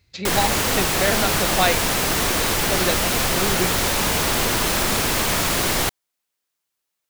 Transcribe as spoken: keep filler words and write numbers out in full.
He lost his bare knuckle fight over that movie.